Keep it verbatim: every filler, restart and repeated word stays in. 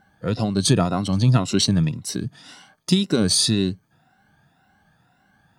儿童的治疗当中经常出现的名词。第一个是